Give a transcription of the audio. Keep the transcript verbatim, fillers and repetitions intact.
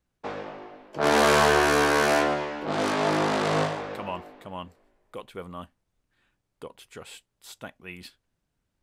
Come on, come on. Got to, haven't I? Got to just stack these.